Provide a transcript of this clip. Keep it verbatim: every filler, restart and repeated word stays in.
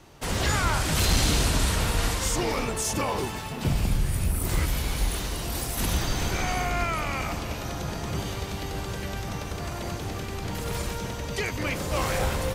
Soil of stone! Give me fire!